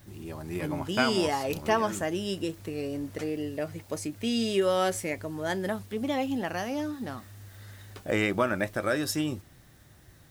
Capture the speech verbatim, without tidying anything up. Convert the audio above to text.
Buen día, ¿cómo buen estamos? Día. Estamos ahí este, entre los dispositivos, eh, acomodándonos. ¿Primera vez en la radio? No. Eh, bueno, en esta radio sí.